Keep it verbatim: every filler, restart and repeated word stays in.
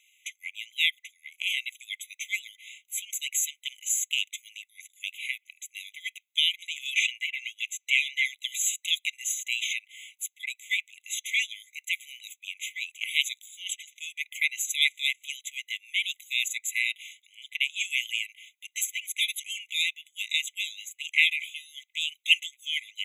Mongolian laboratory, and if you watch the trailer, it seems like something escaped when the earthquake happened. Now, they're at the bottom of the ocean, they don't know what's down there, they're stuck in this station. It's pretty creepy. This trailer, it definitely left me intrigued. It has a claustrophobic kind of sci-fi feel to it that many classics had. I'm looking at you, Alien, but this thing's got its own vibe as well as the added horror of being underwater.